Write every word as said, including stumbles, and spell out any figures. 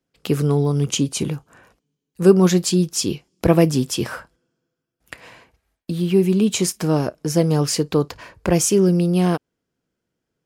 — кивнул он учителю. «Вы можете идти, проводить их». «Ее Величество», — замялся тот, — «просила меня...»